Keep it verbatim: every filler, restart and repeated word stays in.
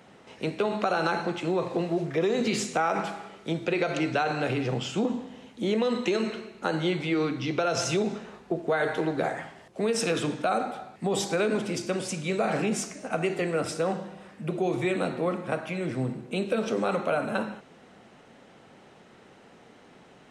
Então o Paraná continua como o grande estado em empregabilidade na região sul e mantendo a nível de Brasil o quarto lugar. Com esse resultado, mostramos que estamos seguindo à risca a determinação do governador Ratinho Júnior em transformar o Paraná